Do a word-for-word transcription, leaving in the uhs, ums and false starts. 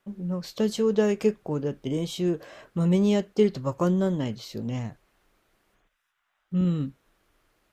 のスタジオ代結構だって練習まめにやってるとバカになんないですよね。うん。